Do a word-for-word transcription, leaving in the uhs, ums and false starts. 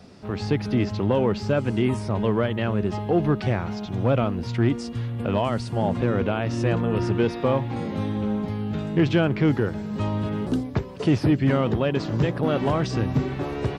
For sixties to lower seventies, although right now it is overcast and wet on the streets of our small paradise, San Luis Obispo. Here's John Cougar. K C P R, the latest from Nicolette Larson.